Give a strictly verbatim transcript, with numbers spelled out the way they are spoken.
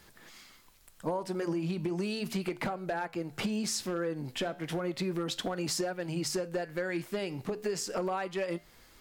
Ultimately, he believed he could come back in peace, for in chapter twenty-two, verse twenty-seven, he said that very thing. Put this Elijah in